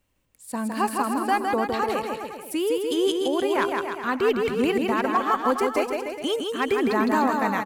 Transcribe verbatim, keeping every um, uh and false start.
ᱥᱟᱸᱜᱷᱟ ᱥᱟᱹᱢᱩᱫᱟᱱ ᱴᱚᱴᱷᱟᱨᱮ ᱥᱤ E O ᱨᱮᱭᱟᱜ ᱟᱹᱰᱤ ᱰᱷᱮᱨ ᱫᱟᱨᱢᱟᱦᱟ ᱚᱡᱮᱛᱮ ᱤᱧ ᱟᱹᱰᱤᱧ ᱨᱟᱸᱜᱟᱣ ᱟᱠᱟᱱᱟ ᱾